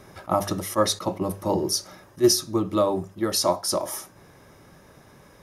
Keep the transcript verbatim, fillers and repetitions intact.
after the first couple of pulls. This will blow your socks off.